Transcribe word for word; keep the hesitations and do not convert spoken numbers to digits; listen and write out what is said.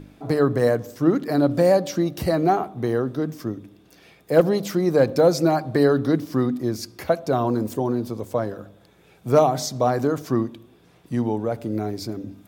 bear bad fruit, and a bad tree cannot bear good fruit. Every tree that does not bear good fruit is cut down and thrown into the fire. Thus, by their fruit, you will recognize them.